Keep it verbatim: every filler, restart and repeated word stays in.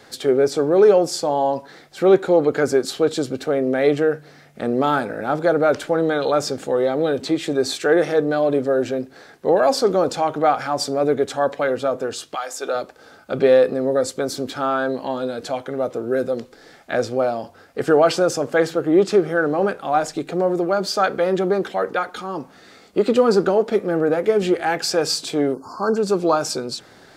It's a really old song. It's really cool because it switches between major and minor. And I've got about a twenty minute lesson for you. I'm going to teach you this straight ahead melody version, but we're also going to talk about how some other guitar players out there spice it up a bit, and then we're going to spend some time on uh, talking about the rhythm as well. If you're watching this on Facebook or YouTube here in a moment, I'll ask you to come over to the website, banjo ben clark dot com. You can join as a Gold Peak member. That gives you access to hundreds of lessons